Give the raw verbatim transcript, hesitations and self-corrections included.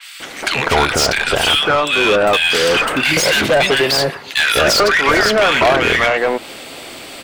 Don't do that out there. Did you see Saturday night? It's like reading our minds, Magum.